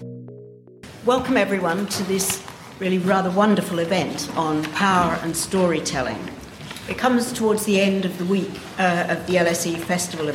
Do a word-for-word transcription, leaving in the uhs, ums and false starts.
Welcome everyone to this really rather wonderful event on power and storytelling. It comes towards the end of the week uh, of the L S E Festival